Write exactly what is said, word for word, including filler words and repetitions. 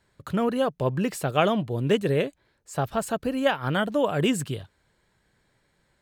ᱞᱚᱠᱷᱱᱳ ᱨᱮᱭᱟᱜ ᱯᱟᱵᱽᱞᱤᱠ ᱥᱟᱜᱟᱲᱚᱢ ᱵᱚᱱᱫᱮᱡ ᱨᱮ ᱥᱟᱯᱷᱟᱼᱥᱟᱹᱯᱷᱤ ᱨᱮᱭᱟᱜ ᱟᱱᱟᱴ ᱫᱚ ᱟᱹᱲᱤᱥ ᱜᱮᱭᱟ ᱾